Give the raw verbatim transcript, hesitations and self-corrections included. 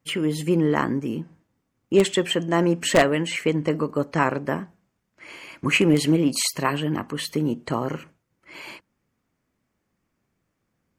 wróciły z Winlandii. Jeszcze przed nami przełęcz świętego Gotarda. Musimy zmylić straże na pustyni Tor.